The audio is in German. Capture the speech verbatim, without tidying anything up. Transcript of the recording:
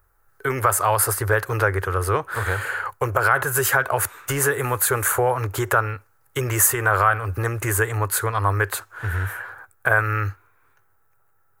irgendwas aus, dass die Welt untergeht oder so. Okay. Und bereitet sich halt auf diese Emotion vor und geht dann in die Szene rein und nimmt diese Emotion auch noch mit. Mhm. Ähm,